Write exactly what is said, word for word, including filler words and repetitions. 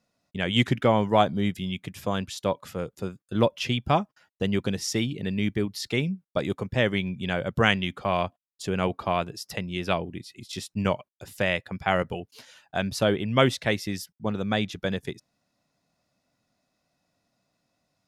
You know, you could go on Rightmove and you could find stock for, for a lot cheaper than you're going to see in a new build scheme. But you're comparing, you know, a brand new car to an old car that's ten years old. It's, it's just not a fair comparable. Um, so in most cases, one of the major benefits